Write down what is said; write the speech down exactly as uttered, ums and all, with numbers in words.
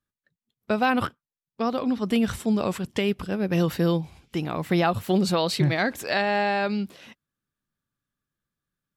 we, waren nog, we hadden ook nog wat dingen gevonden over het taperen. We hebben heel veel dingen over jou gevonden, zoals je ja. merkt. Um,